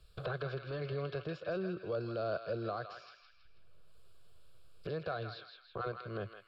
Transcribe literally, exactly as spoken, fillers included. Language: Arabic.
حاجة في دماغي وانت تسأل ولا العكس؟ اللي انت عايزه وانا تمام.